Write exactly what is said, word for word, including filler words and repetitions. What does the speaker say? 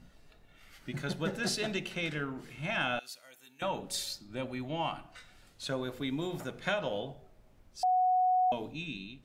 Because what this indicator has are the notes that we want. So if we move the pedal, O E,